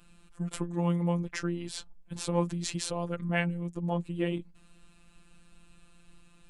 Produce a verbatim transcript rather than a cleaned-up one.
Fruits were growing among the trees, and some of these he saw that Manu the monkey ate.